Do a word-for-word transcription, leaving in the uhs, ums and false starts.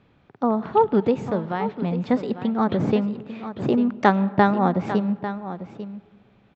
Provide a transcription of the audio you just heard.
Oh, how do they survive, man? Just eating all the same same kangtang or the same